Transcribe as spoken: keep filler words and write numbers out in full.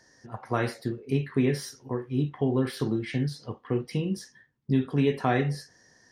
applies to aqueous or apolar solutions of proteins, nucleotides,